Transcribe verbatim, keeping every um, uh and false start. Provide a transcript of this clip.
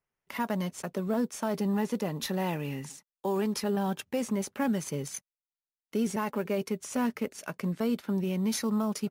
cabinets at the roadside in residential areas, or into large business premises. These aggregated circuits are conveyed from the initial multi